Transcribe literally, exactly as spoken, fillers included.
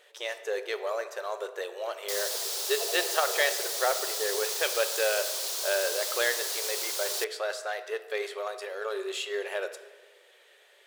Can't uh, get Wellington all that they want here. Didn't, didn't talk transitive property there with him, but uh, uh, that Clarendon team they beat by six last night did face Wellington earlier this year and had a